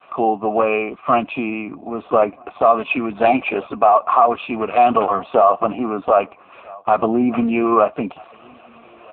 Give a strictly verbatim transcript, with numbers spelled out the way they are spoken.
cool the way Frenchie was like, saw that she was anxious about how she would handle herself, and he was like, I believe in you. I think